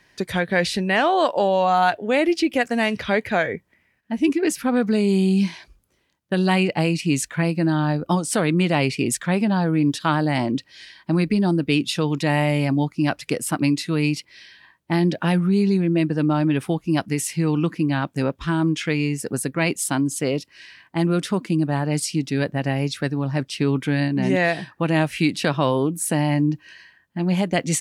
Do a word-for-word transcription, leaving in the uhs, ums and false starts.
to Coco Chanel, or where did you get the name Coco? I think it was probably the late eighties. Craig and I, oh, sorry, mid-eighties. Craig and I were in Thailand and we'd been on the beach all day and walking up to get something to eat. And I really remember the moment of walking up this hill, looking up. There were palm trees. It was a great sunset. And we were talking about, as you do at that age, whether we'll have children and yeah. what our future holds. And and we had that